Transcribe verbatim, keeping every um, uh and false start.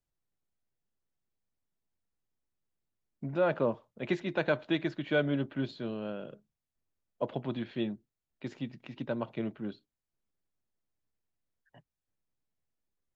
D'accord. Et qu'est-ce qui t'a capté? Qu'est-ce que tu as aimé le plus sur, euh, à propos du film? Qu'est-ce qui, qu'est-ce qui t'a marqué le plus?